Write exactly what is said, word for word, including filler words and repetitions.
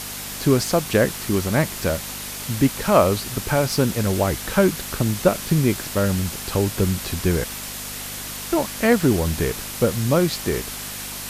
to a subject who was an actor, because the person in a white coat conducting the experiment told them to do it. Not everyone did, but most did.